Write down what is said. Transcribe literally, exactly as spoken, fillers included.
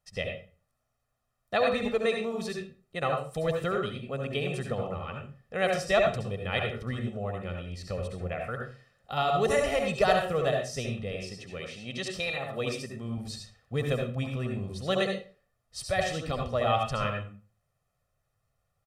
today. That way people can make moves at, you know, four thirty when the games are going on. They don't have to stay up until midnight or three in the morning on the East Coast or whatever. Uh, but with that head, you got to throw that same day situation. You just can't have wasted moves with a weekly moves limit, especially come playoff time.